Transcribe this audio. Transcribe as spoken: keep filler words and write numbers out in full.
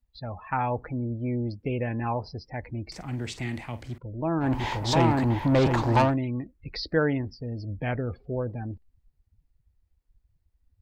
So how can you use data analysis techniques to understand how people learn, people so learn, you can make so learning experiences better for them?